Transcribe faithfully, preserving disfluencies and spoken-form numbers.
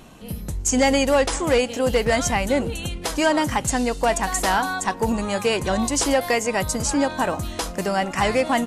지난해 일월 투레이트로 데뷔한 샤이는 뛰어난 가창력과 작사, 작곡 능력에 연주 실력까지 갖춘 실력파로 그동안 가요계 관